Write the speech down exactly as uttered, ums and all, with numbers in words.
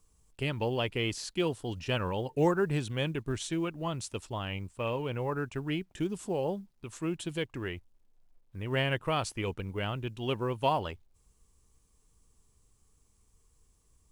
Campbell, like a skillful general, ordered his men to pursue at once the flying foe in order to reap to the full the fruits of victory, and they ran across the open ground to deliver a volley.